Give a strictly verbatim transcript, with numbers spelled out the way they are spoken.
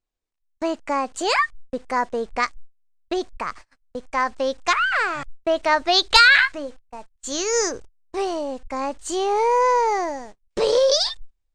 ピカチュウ、ピカピカ、ピカ、ピカピカ、ピカピカ、ピカチュウ、ピカチュウ、ピー